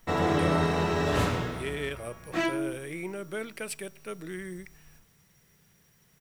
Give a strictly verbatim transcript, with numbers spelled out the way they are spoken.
Et rapportait une belle casquette bleue.